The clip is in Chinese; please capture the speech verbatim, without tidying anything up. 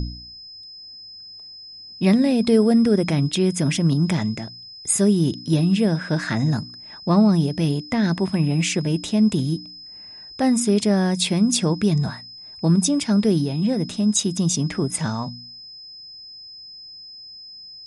人类对温度的感知总是敏感的，所以炎热和寒冷往往也被大部分人视为天敌。伴随着全球变暖，我们经常对炎热的天气进行吐槽。